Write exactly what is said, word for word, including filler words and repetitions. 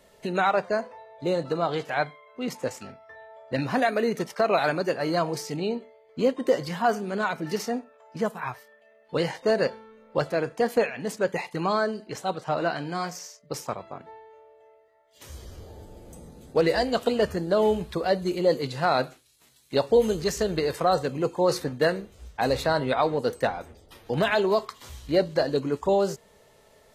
في المعركة لين الدماغ يتعب ويستسلم. لما هالعملية تتكرر على مدى الأيام والسنين يبدأ جهاز المناعة في الجسم يضعف ويحترق وترتفع نسبة احتمال إصابة هؤلاء الناس بالسرطان. ولأن قلة النوم تؤدي إلى الإجهاد يقوم الجسم بإفراز الجلوكوز في الدم علشان يعوض التعب، ومع الوقت يبدأ الجلوكوز